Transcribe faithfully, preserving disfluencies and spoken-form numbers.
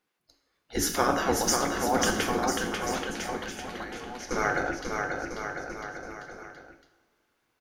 His father His was father important, important, important, important, murder, murder, murder, murder, murder.